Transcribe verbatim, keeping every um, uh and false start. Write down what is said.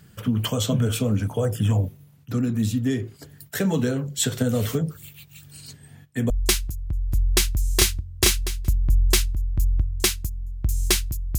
ou trois cents personnes, je crois, qui ont donné des idées très modernes, certains d'entre eux. Et ben,